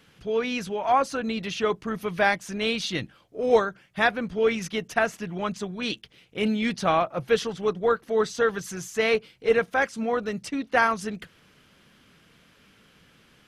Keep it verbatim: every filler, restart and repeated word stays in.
Employees will also need to show proof of vaccination or have employees get tested once a week. In Utah, officials with Workforce Services say it affects more than two thousand